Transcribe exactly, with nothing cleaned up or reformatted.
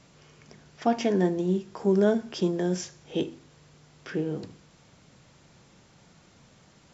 fortunately cooler kinder heads prevailed